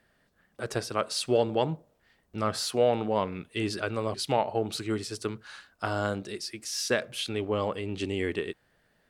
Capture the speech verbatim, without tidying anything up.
I tested like Swan One. Now, Swan One is another smart home security system, and it's exceptionally well engineered. It